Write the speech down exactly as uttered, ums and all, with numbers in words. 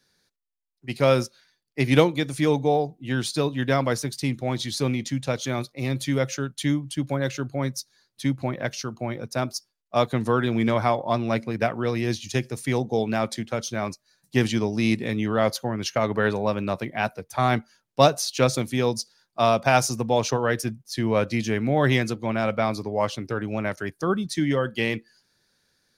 Because if you don't get the field goal, you're still you're down by sixteen points. You still need two touchdowns and two extra two two point extra points, two point extra point attempts uh, converted. And we know how unlikely that really is. You take the field goal, now two touchdowns gives you the lead, and you were outscoring the Chicago Bears eleven nothing at the time. But Justin Fields uh, passes the ball short right to, to uh, D J Moore. He ends up going out of bounds at the Washington thirty-one after a thirty-two yard gain.